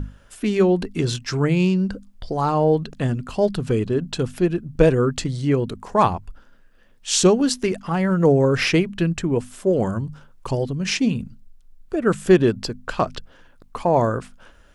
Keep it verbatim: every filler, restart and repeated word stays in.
Field is drained, plowed, and cultivated to fit it better to yield a crop. So is the iron ore shaped into a form called a machine, better fitted to cut, carve,